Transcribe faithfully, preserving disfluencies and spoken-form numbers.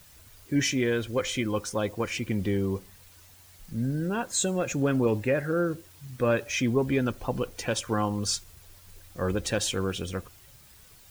who she is, what she looks like, what she can do. Not so much when we'll get her, but she will be in the public test realms, or the test servers as they're